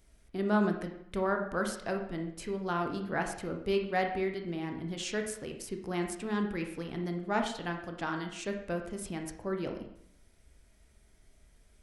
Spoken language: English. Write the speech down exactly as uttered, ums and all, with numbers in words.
In a moment, the door burst open to allow egress to a big, red-bearded man in his shirt sleeves who glanced around briefly and then rushed at Uncle John and shook both his hands cordially.